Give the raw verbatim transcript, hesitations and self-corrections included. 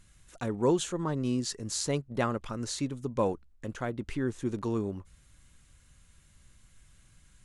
I rose from my knees and sank down upon the seat of the boat and tried to peer through the gloom.